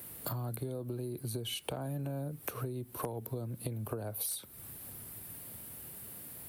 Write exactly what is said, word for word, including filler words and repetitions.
arguably the Steiner tree problem in graphs.